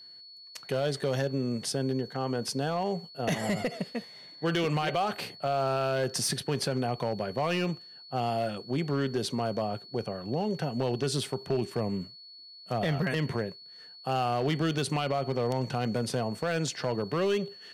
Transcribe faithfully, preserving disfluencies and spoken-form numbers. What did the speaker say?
Guys, go ahead and send in your comments now. Uh, we're doing Maibock. Uh, it's a six point seven alcohol by volume. Uh, we brewed this Maibock with our long time. Well, this is for pulled from uh, Imprint. Imprint. Uh, we brewed this Maibock with our longtime Ben Salem friends, Tralgar Brewing.